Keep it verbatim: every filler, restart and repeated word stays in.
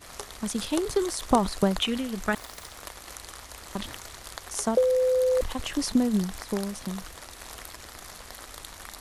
As he came to the spot where Julie Le Breton had sudden impetuous movement towards him.